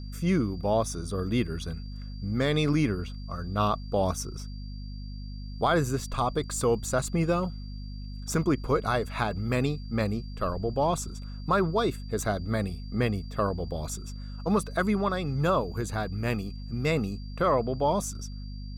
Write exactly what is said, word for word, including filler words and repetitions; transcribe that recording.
Few bosses are leaders, and many leaders are not bosses. Why does this topic so obsess me, though? Simply put, I have had many, many terrible bosses. My wife has had many, many terrible bosses. Almost everyone I know has had many, many terrible bosses.